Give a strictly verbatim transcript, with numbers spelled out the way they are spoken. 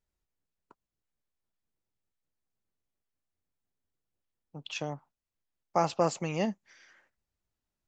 अच्छा, पास पास में ही है।